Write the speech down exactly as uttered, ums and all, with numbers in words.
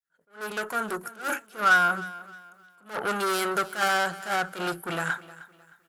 un hilo conductor que va como uniendo cada, cada película.